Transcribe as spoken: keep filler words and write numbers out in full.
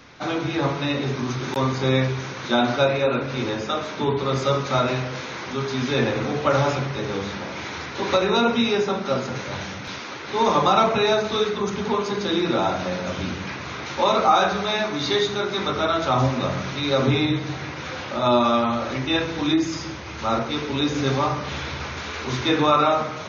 में भी हमने इस दृष्टिकोण से जानकारियां रखी है। सब स्तोत्र, सब सारे जो चीजें हैं वो पढ़ा सकते हैं उसमें, तो परिवार भी ये सब कर सकता है। तो हमारा प्रयास तो इस दृष्टिकोण से चल ही रहा है अभी। और आज मैं विशेष करके बताना चाहूंगा कि अभी आ, इंडियन पुलिस, भारतीय पुलिस सेवा, उसके द्वारा